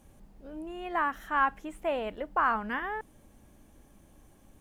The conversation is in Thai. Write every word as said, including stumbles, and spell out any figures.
นี่ราคาพิเศษหรือเปล่านะ